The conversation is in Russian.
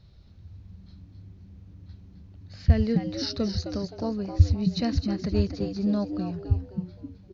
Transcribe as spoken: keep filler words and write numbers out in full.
салют ты что бестолковый свеча смотреть одинокая